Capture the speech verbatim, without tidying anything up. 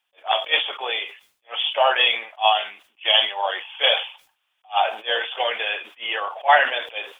Uh, basically, you know, starting on January fifth, uh, there's going to be a requirement that